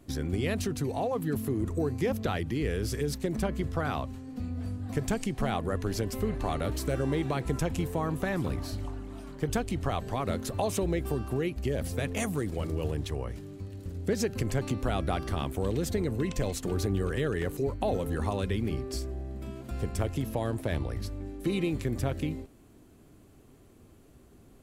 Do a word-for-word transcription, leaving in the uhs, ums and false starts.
And the answer to all of your food or gift ideas is Kentucky Proud. Kentucky Proud represents food products that are made by Kentucky farm families. Kentucky Proud products also make for great gifts that everyone will enjoy. Visit Kentucky Proud dot com for a listing of retail stores in your area for all of your holiday needs. Kentucky Farm Families, feeding Kentucky,